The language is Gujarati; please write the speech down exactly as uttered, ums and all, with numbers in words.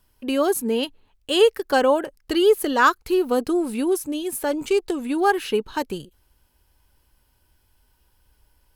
વિડિયોઝને એક કરોડ ત્રીસ લાખથી વધુ વ્યૂઝની સંચિત વ્યૂઅરશિપ હતી.